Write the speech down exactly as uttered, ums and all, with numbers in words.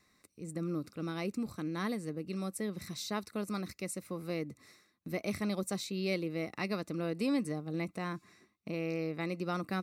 הזדמנות. כלומר, היית מוכנה לזה בגיל מאוד צעיר, וחשבת כל הזמן איך כסף עובד, ואיך אני רוצה שיהיה לי, ואגב, אתם לא יודעים את זה, אבל נטע, ואני דיברנו כמה